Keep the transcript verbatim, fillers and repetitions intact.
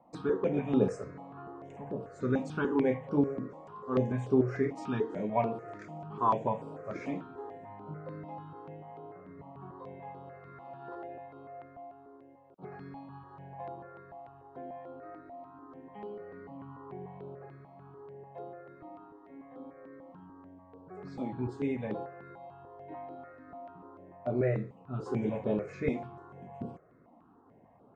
a little lesser. Okay, so let's try to make two out of these two sheets, like uh, one half of a sheet. So you can see like I made a similar kind of shape.